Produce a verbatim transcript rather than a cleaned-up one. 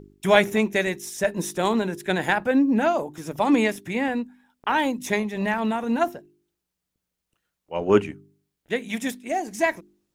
Do I think that it's set in stone that it's going to happen? No, because if I'm E S P N, I ain't changing now, not a nothing. Why would you? Yeah, you just, yes, exactly.